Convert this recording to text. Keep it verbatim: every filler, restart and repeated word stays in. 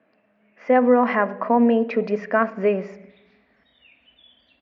Several have called me to discuss this.